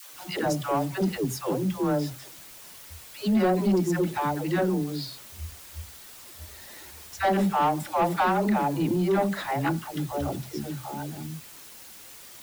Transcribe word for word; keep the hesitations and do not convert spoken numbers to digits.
und ihr das Dorf mit Hitze und Durst. Wie werden wir diese Plage wieder los? Seine Vorfahren gaben ihm jedoch keine Antwort auf diese Frage.